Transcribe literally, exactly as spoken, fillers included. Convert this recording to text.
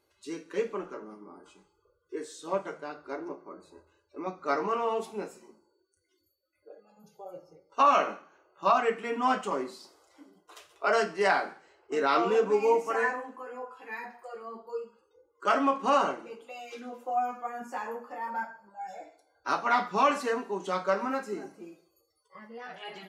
જે કંઈ પણ કરવામાં આવશે એ સો ટકા કર્મફળ છે, એમાં કર્મનો અંશ નથી. ફળ ફળ એટલે નો ચોઈસ, ફરજિયાત એ રામને ભોગવવું પડે. કરો ખરાબ કરો કોઈ કર્મ ફળ એટલે એનું ફળ પણ સારું ખરાબ મળે. આપણા ફળ છે એમ કહું છું, આ કર્મ નથી.